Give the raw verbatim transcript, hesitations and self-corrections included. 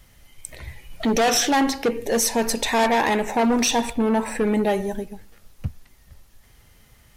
In Deutschland gibt es heutzutage eine Vormundschaft nur noch für Minderjährige.